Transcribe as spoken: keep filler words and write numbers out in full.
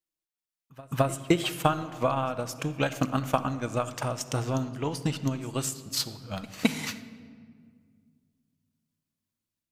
Was ich fand, war, dass du gleich von Anfang an gesagt hast, da sollen bloß nicht nur Juristen zuhören.